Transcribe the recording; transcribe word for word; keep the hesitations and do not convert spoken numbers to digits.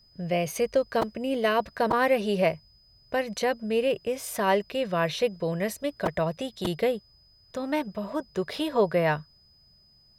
वैसे तो कंपनी लाभ कमा रही है, पर जब मेरे इस साल के वार्षिक बोनस में कटौती की गई, तो मैं बहुत दुखी हो गया।